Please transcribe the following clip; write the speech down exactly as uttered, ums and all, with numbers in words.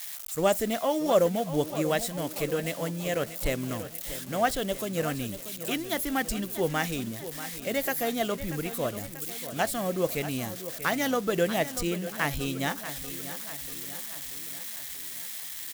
Ruath ne owuoro mobuok gi wachno kendo ne onyiero temno. Nowacho ne konyiero ni, in nyathi matin kuom ahinya, ere kaka inyalo pimri koda? Ng'atno nodwoke niya, anyalo bedo ni atin ahinya.